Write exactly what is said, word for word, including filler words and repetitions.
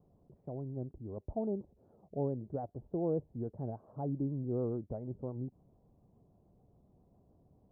showing them to your opponents, or in Draft-osaurus, you're kind of hiding your dinosaur meat